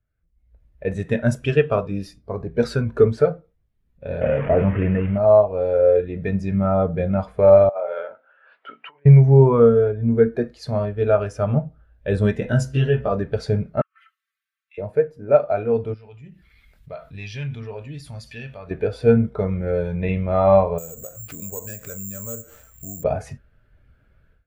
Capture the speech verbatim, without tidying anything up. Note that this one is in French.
elles étaient inspirées par des, par des personnes comme ça. Euh, par exemple, les Neymar, euh, les Benzema, Ben Arfa, euh, tous tous les nouveaux, euh, les nouvelles têtes qui sont arrivées là récemment, elles ont été inspirées par des personnes. Et en fait, là, à l'heure d'aujourd'hui, bah, les jeunes d'aujourd'hui, ils sont inspirés par des personnes comme euh, Neymar. Euh, bah, on voit bien avec Lamine Yamal, où bah, c'est